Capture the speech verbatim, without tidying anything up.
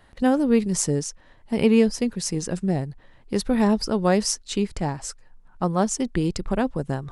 To know the weaknesses and idiosyncrasies of men is perhaps a wife's chief task, unless it be to put up with them.